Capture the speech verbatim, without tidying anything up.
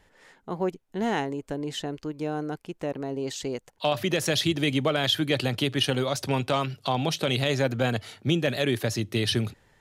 ahogy leállítani sem tudja annak kitermelését. A fideszes Hídvégi Balázs független képviselő azt mondta, a mostani helyzetben minden erőfeszítésünk